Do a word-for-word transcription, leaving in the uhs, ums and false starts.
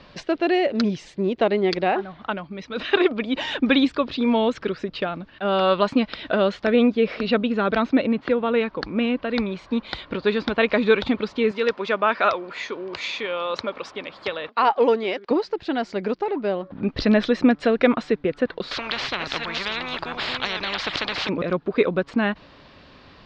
Jste tady místní, tady někde? Ano, ano, my jsme tady blí, blízko přímo z Krusičan. Vlastně stavění těch žabích zábran jsme iniciovali jako my, tady místní, protože jsme tady každoročně prostě jezdili po žabách a už, už jsme prostě nechtěli. A loni? Koho jste přenesli? Kdo tady byl? Přenesli jsme celkem asi pět set osmdesát obojživelníků a jednalo se především o ropuchy obecné.